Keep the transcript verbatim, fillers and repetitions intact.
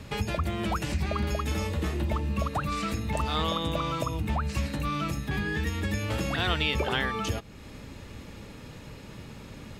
Um, I don't need an iron jump.